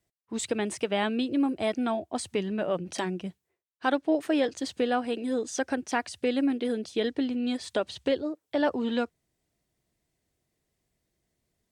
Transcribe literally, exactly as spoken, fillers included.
Husk, at man skal være minimum atten år og spille med omtanke. Har du brug for hjælp til spilafhængighed, så kontakt Spillemyndighedens hjælpelinje Stop Spillet eller udluk